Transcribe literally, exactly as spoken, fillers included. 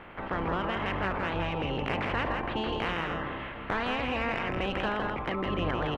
from Love and Hip Hop Miami. Accept P M. Dye your hair and makeup immediately.